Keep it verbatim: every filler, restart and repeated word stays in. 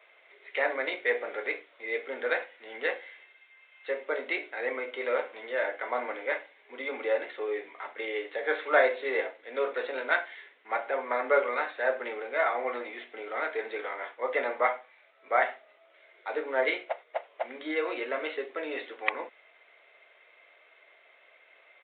Scan பண்ணி பே பண்ணுறது. இது எப்படின்றத நீங்கள் செக் பண்ணிவிட்டு அதே மாதிரி கீழே நீங்கள் கமெண்ட் பண்ணுங்கள். முடிய முடியாது. ஸோ அப்படி சக்ஸஸ்ஃபுல்லாக ஆயிடுச்சு, எந்த ஒரு பிரச்சனை இல்லைன்னா மற்ற நண்பர்கள்லாம் ஷேர் பண்ணி விடுங்க, அவங்களும் வந்து யூஸ் பண்ணிக்கிறாங்க, தெரிஞ்சுக்கிறாங்க. ஓகே நண்பா, பாய். அதுக்கு முன்னாடி இங்கேயும் எல்லாமே செட் பண்ணி வச்சுட்டு போகணும்.